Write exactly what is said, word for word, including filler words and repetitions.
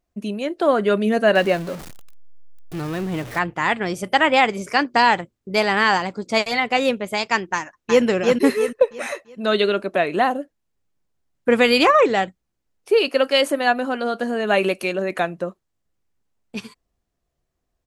¿Sentimiento o yo misma tarareando? No me imagino cantar, no dice tararear, dice cantar. De la nada, la escuché en la calle y empecé a cantar. Bien duro. Bien, bien, bien, bien, bien. No, yo creo que para bailar. ¿Preferiría bailar? Sí, creo que se me da mejor los dotes de baile que los de canto.